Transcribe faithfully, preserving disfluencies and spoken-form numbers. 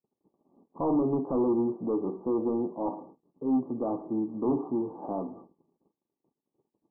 How many calories does a serving of aged dashi tofu have?